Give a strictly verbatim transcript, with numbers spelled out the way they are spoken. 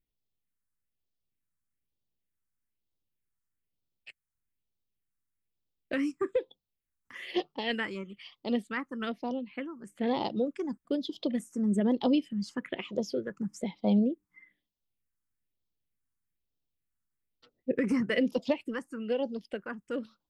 انا يعني انا سمعت ان هو فعلا حلو، بس انا ممكن اكون شفته بس من زمان قوي، فمش فاكره احداثه ذات نفسها، فاهمني؟ بجد انت فرحت بس مجرد ما افتكرته؟